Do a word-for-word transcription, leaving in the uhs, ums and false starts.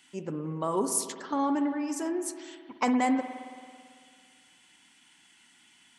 the most common reasons. And then the